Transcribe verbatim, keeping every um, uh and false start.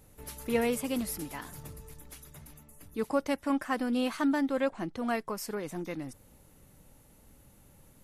브이오에이 세계뉴스입니다. 육 호 태풍 카눈이 한반도를 관통할 것으로 예상되면서